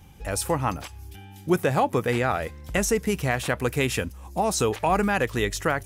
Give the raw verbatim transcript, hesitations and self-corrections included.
S four HANA. With the help of A I, S A P Cash Application also automatically extracts